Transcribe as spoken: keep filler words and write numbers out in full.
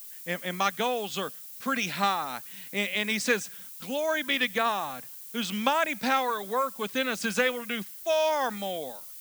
and, and my goals are pretty high. And, and he says, glory be to God, whose mighty power at work within us is able to do far more